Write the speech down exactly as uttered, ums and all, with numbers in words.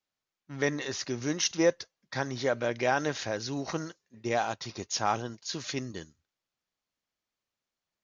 Wenn es gewünscht wird, kann ich aber gerne versuchen, derartige Zahlen zu finden.